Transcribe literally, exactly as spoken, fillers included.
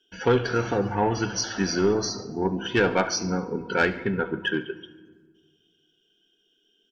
Volltreffer im Hause des Friseurs wurden vier Erwachsene und drei Kinder getötet.